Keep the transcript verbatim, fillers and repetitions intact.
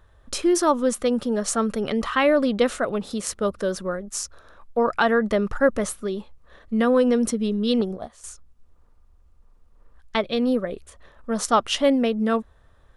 Tuzov was thinking of something entirely different when he spoke those words, or uttered them purposely, knowing them to be meaningless. At any rate, Rostopchin made no